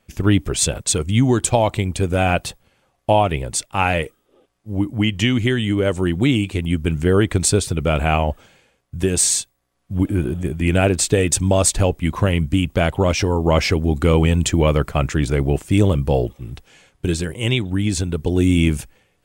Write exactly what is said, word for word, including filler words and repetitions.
three percent. So if you were talking to that audience, I we, we do hear you every week, and you've been very consistent about how this the, the United States must help Ukraine beat back Russia, or Russia will go into other countries. They will feel emboldened. But is there any reason to believe